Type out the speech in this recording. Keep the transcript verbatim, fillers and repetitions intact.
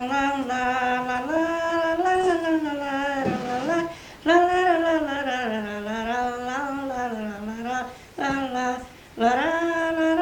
la la la la